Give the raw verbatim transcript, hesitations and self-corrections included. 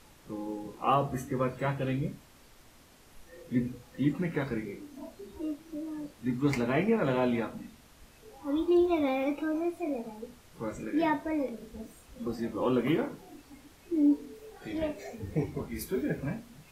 तो आप इसके बाद क्या करेंगे? लिप लिप में क्या करेंगे? लिप ग्लॉस लगाएंगे ना? लगा लिया आपने? अभी नहीं लगाया, थोड़ा सा लगाया। थोड़ा सा लगाया। यहाँ पर लगेगा। बस ये और लगेगा? ठीक है। इस पे भी रखना है।